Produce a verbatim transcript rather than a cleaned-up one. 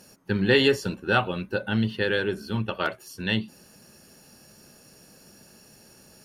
Temla-asent daɣen amek ara rzunt ɣer tesnagt.